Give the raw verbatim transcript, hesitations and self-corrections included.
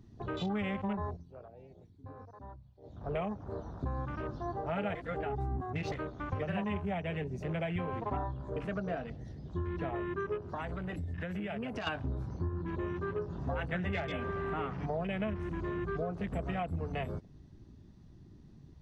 હું એક minute hello हाँ राइट निशे इधर आने की आ जा जल्दी से लड़ाई हो रही है कितने बंदे आ रहे चार पांच बंदे जल्दी आ गए चार हाँ जल्दी आ जाए हाँ मॉल है ना मॉल से कभी हाथ मुड़ना है